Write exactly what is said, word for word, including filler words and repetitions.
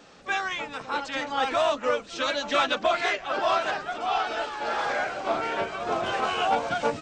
Burying the hatchet like all groups should and join the bucket of water.